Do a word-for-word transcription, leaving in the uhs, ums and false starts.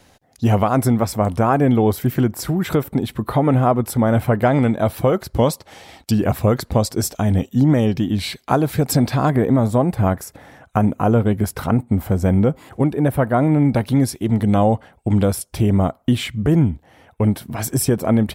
Ja, Wahnsinn, was war da denn los? Wie viele Zuschriften ich bekommen habe zu meiner vergangenen Erfolgspost. Die Erfolgspost ist eine E-Mail, die ich alle vierzehn Tage, immer sonntags, an alle Registranten versende. Und in der vergangenen, da ging es eben genau um das Thema Ich bin. Und was ist jetzt an dem